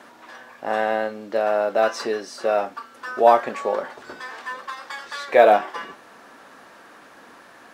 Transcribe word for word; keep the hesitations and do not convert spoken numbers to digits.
and uh, that's his uh, walk controller. Just got a